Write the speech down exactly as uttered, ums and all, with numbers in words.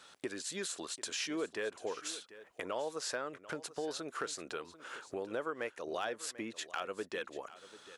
It is useless to shoe a dead horse, and all the sound principles in Christendom will never make a live speech out of a dead one.